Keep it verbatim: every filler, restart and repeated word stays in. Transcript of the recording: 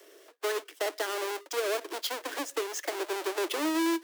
break that down and deal with each of those things kind of individually.